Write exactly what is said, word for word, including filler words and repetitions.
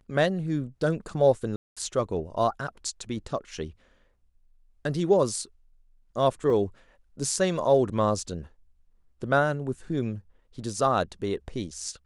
Men who don't come off in struggle are apt to be touchy. And he was, after all, the same old Marsden, the man with whom he desired to be at peace.